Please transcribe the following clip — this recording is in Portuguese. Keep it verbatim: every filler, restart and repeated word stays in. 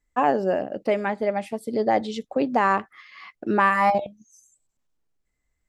casa, eu tenho mais, teria mais facilidade de cuidar. Mas